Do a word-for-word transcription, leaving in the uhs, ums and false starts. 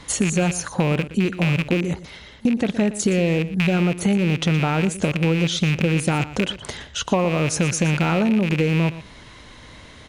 za hor i orgulje. Interfec je veoma cenjeni čembalista, orguljaš i improvizator. Školovao se u Saint Gallenu gde je imao